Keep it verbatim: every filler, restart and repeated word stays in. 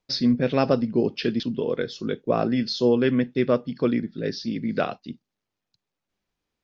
si imperlava di gocce di sudore, sulle quali il sole metteva piccoli riflessi iridati.